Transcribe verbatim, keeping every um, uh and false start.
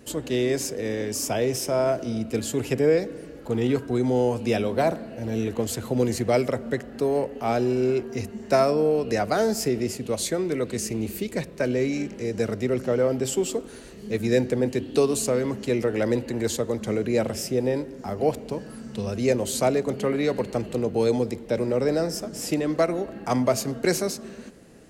Que es eh, SAESA y Telsur G T D. Con ellos pudimos dialogar en el Consejo Municipal respecto al estado de avance y de situación de lo que significa esta ley eh, de retiro del cableado en desuso. Evidentemente todos sabemos que el reglamento ingresó a Contraloría recién en agosto, todavía no sale Contraloría, por tanto no podemos dictar una ordenanza. Sin embargo, ambas empresas